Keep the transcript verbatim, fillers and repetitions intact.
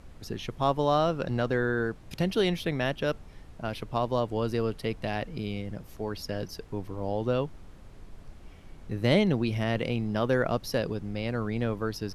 versus Shapovalov, another potentially interesting matchup. Uh, Shapovalov was able to take that in four sets overall, though. Then we had another upset with Mannarino versus